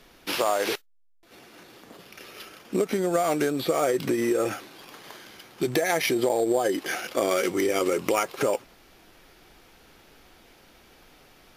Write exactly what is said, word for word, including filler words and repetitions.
inside. Looking around inside, the uh, the dash is all white. Uh, we have a black felt